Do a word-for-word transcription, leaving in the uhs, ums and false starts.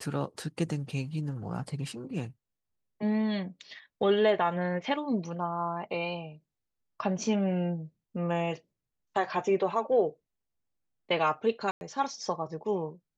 들어, 듣게 된 계기는 뭐야? 되게 신기해. 음, 원래 나는 새로운 문화에 관심을 잘 가지기도 하고, 내가 아프리카에 살았었어가지고,